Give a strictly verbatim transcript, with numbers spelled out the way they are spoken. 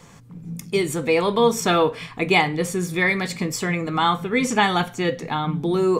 is available. So again, this is very much concerning the mouth. The reason I left it um, blue